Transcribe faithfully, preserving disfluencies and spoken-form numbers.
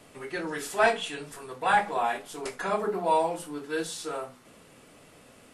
We get a reflection from the black light, so we covered the walls with this uh,